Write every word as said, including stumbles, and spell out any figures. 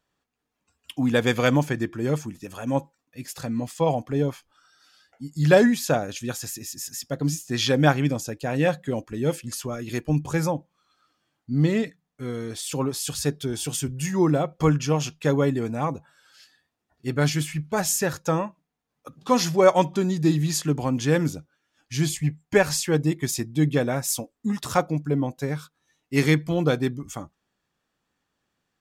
où il avait vraiment fait des playoffs, où il était vraiment extrêmement fort en playoffs. Il, il a eu ça. Je veux dire, c'est, c'est, c'est, c'est pas comme si c'était jamais arrivé dans sa carrière qu'en playoffs, il, soit, il réponde présent. Mais euh, sur, le, sur, cette, sur ce duo-là, Paul George, Kawhi Leonard, eh ben, je suis pas certain. Quand je vois Anthony Davis, LeBron James, je suis persuadé que ces deux gars-là sont ultra complémentaires et répondent à des... Enfin,